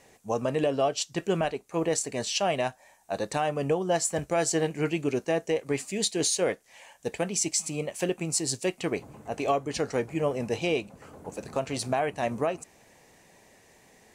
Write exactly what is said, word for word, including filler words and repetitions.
while Manila lodged diplomatic protest against China at a time when no less than President Rodrigo Duterte refused to assert the twenty sixteen Philippines' victory at the Arbitral Tribunal in The Hague over the country's maritime rights.